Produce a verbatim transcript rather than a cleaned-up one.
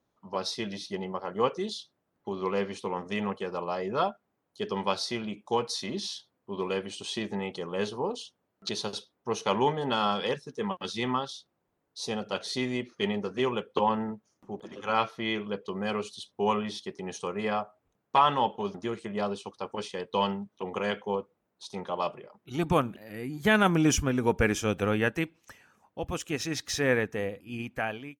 Βασίλης Γεννημαχαλιώτης, που δουλεύει στο Λονδίνο και Αδελάιδα, και τον Βασίλη Κότσης, που δουλεύει στο Σίδνεϊ και Λέσβος, και σας προσκαλούμε να έρθετε μαζί μας σε ένα ταξίδι πενήντα δύο λεπτών που περιγράφει λεπτομέρως της πόλης και την ιστορία πάνω από δύο χιλιάδες οκτακόσια ετών των Γκρέκο στην Καλάβρια. Λοιπόν, για να μιλήσουμε λίγο περισσότερο, γιατί όπως και εσείς ξέρετε, οι Ιταλοί